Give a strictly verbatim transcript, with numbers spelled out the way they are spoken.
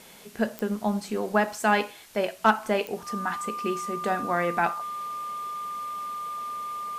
put them onto your website. They update automatically, so don't worry about